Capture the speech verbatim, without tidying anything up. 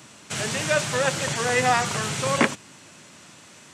Bendigas por este pareja, por todos.